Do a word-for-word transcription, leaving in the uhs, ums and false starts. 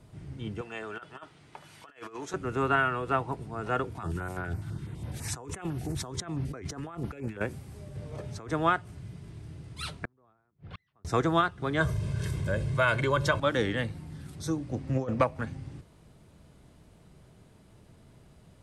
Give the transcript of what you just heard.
Nhìn trong này nặng lắm. Con này với công suất nó cho ra nó dao không dao động khoảng là sáu trăm, cũng sáu trăm bảy trăm oát một kênh gì đấy. sáu trăm oát. sáu trăm oát các bác nhá. Đấy, và cái điều quan trọng bác để ý này, sự cục nguồn bọc này.